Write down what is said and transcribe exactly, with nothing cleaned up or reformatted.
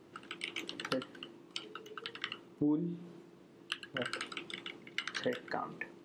Let pool of thread count.